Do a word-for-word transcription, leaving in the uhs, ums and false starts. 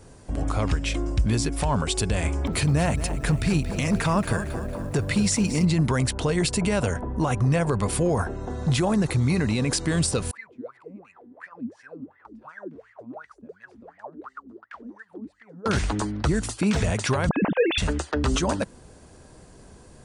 Coverage. Visit Farmers today. Connect, compete, and conquer. The P C Engine brings players together like never before. Join the community and experience the future of gaming. Your feedback drives innovation. Join the